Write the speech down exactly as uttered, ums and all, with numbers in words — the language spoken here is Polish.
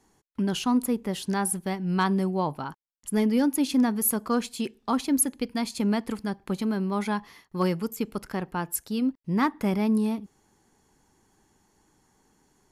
noszącej też nazwę Manyłowa, znajdującej się na wysokości osiemset piętnaście metrów nad poziomem morza w województwie podkarpackim na terenie